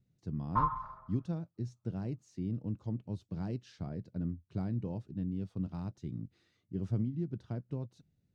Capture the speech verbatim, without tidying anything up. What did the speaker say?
Mal. Jutta ist dreizehn und kommt aus Breitscheid, einem kleinen Dorf in der Nähe von Ratingen. Ihre Familie betreibt dort